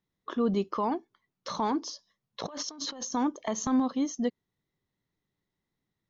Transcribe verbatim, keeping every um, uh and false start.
Clos des Camps, trente, trois cent soixante à Saint-Maurice-de-Crespin